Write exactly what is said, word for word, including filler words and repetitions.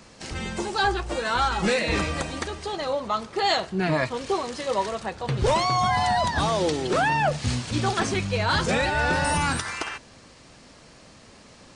수고하셨고요. 네. 민속촌에 온 만큼 네. 전통 음식을 먹으러 갈 겁니다. 아우. 이동하실게요. 네.